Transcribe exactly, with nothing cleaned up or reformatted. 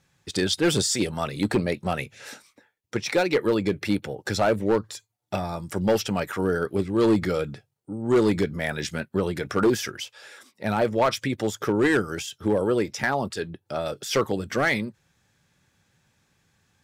There's, there's a sea of money. You can make money, but you got to get really good people. Because I've worked um, for most of my career with really good, really good management, really good producers. And I've watched people's careers who are really talented uh, circle the drain.